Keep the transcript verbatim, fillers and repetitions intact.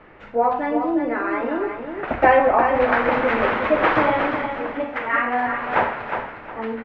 twelve ninety-nine. Guys, also, you can make kitchen, you can